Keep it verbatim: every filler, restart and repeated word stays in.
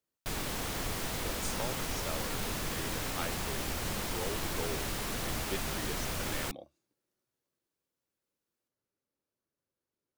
But salt cellar is made of high-grade rolled gold and vitreous enamel.